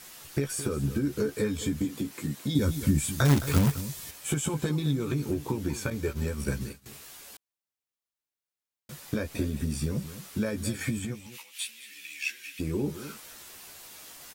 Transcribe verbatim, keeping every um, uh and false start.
personnes de E L G B T Q I A plus, à l'écran se sont améliorées au cours des cinq dernières années. La télévision, la diffusion continue et les jeux vidéo